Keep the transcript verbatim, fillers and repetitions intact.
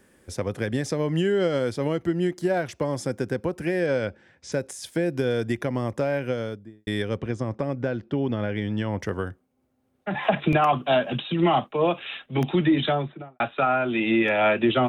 Ça va très bien. Ça va mieux, euh, ça va un peu mieux qu'hier, je pense. Tu n'étais pas très euh, satisfait de, des commentaires euh, des représentants d'Alto dans la réunion, Trevor. Non, euh, absolument pas. Beaucoup des gens aussi dans la salle et euh, des gens